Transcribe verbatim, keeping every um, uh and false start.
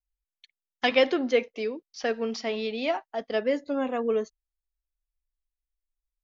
Aquest objectiu s'aconseguiria a través d'una revolució.